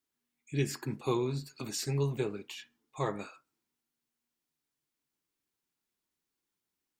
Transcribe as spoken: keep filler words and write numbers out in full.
It is composed of a single village, Parva.